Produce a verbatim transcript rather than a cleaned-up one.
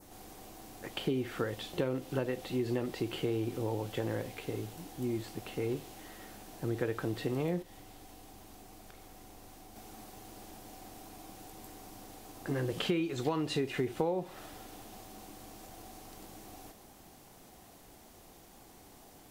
a key for it. Don't let it use an empty key or generate a key. Use the key, and we go to continue, and then the key is one two three four.